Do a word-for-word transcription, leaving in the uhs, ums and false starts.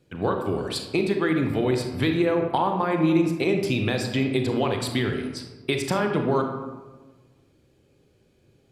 Workforce, integrating voice, video, online meetings, and team messaging into one experience. It's time to work